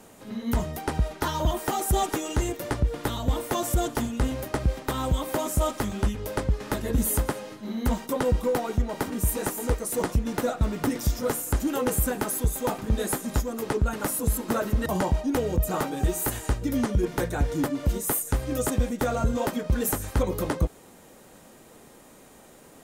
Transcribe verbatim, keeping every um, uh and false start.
I want for suck you lip. I want for suck you lip. I want for suck you lip. Look at this. Come on girl, you my princess. For make a suck you need that, I'm a big stress. You know me side, I so so happiness. With you I know the line, I so so gladness. Uh-huh, you know what time it is. Give me your lip like I give you a kiss. You know say baby girl I love you, please. Come on, come on, come on.